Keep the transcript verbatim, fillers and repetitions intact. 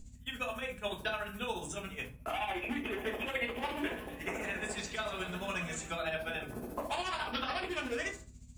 You've got a mate called Darren Knowles, haven't you? Ah, you do. It's very important. Yeah, this is Gallo in the Morning. It's got F M. Oh, but I don't know this.